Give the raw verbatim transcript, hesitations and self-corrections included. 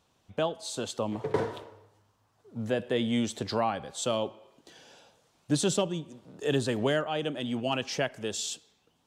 belt system that they use to drive it. So this is something, it is a wear item, and you want to check this